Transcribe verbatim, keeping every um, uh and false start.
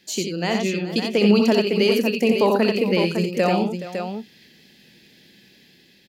né? De o que, que tem muita liquidez e o que tem pouca liquidez. Então,